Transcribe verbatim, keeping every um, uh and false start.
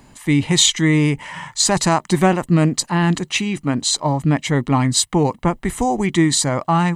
the history, setup, development and achievements of Metro Blind Sport. But before we do so, I